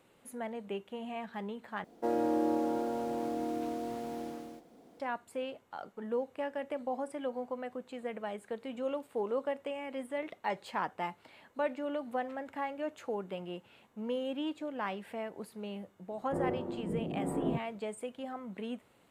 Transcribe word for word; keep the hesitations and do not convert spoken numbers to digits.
मैंने देखे हैं हनी खाने। आपसे लोग क्या करते हैं, बहुत से लोगों को मैं कुछ चीज़ एडवाइस करती हूँ, जो लोग फॉलो करते हैं रिज़ल्ट अच्छा आता है, बट जो लोग वन मंथ खाएंगे और छोड़ देंगे। मेरी जो लाइफ है उसमें बहुत सारी चीज़ें ऐसी हैं, जैसे कि हम ब्रीथ